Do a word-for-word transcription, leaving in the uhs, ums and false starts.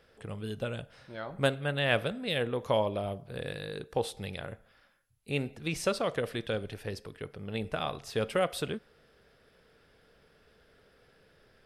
de vidare. Ja. Men, men även mer lokala eh, postningar. In, vissa saker har flyttat över till Facebookgruppen, men inte allt. Så jag tror absolut